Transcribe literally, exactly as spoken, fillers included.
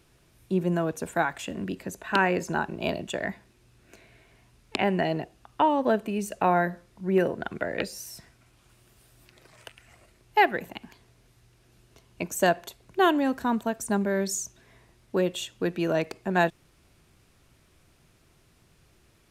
even though it's a fraction, because pi is not an integer. And then all of these are real numbers. Everything. Except non-real complex numbers, which would be like, imagine